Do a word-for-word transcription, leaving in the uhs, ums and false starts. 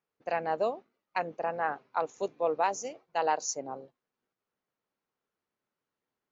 Entrenador, entrenà el futbol base de l'Arsenal.